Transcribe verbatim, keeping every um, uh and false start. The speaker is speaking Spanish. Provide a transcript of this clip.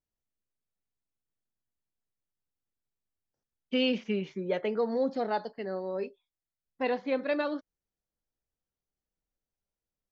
Sí, sí, sí, ya tengo muchos ratos que no voy, pero siempre me ha gustado.